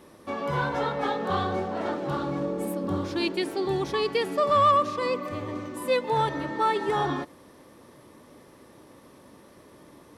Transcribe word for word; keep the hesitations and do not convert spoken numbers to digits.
Слушайте, слушайте, слушайте, сегодня поем.